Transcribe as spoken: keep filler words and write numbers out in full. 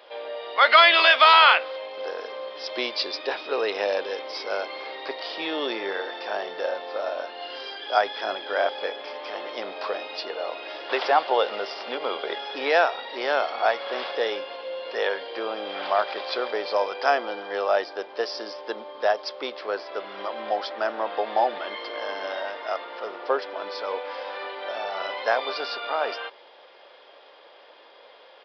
We're going to live on. The speech has definitely had its uh, peculiar kind of uh, iconographic kind of imprint, you know. They sample it in this new movie. Yeah, yeah. I think they they're doing market surveys all the time and realize that this is the that speech was the m most memorable moment uh, for the first one. So uh, that was a surprise.